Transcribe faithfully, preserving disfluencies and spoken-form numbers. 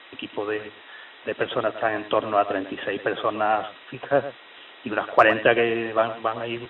equipo de, de personas están en torno a treinta y seis personas fijas y unas cuarenta que van, van a ir